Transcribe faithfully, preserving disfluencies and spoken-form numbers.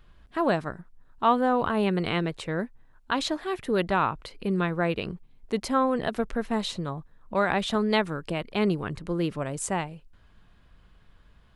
However, although I am an amateur, I shall have to adopt, in my writing, the tone of a professional, or I shall never get anyone to believe what I say.